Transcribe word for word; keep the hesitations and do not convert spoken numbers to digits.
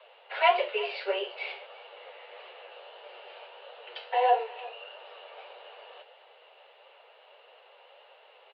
incredibly sweet. Um,